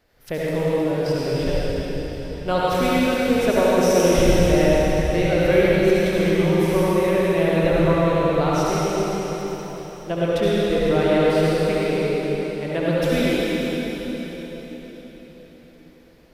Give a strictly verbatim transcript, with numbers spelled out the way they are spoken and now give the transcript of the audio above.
Faithful solution. Now, three things about the solution that they are very easy to remove from there and they're not lasting. Number two, they dry out so quickly. And number three,